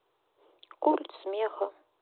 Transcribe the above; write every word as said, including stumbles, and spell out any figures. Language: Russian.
культ смеха